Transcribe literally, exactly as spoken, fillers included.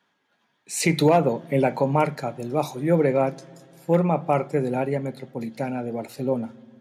Situado en la comarca del Bajo Llobregat, forma parte del área metropolitana de Barcelona.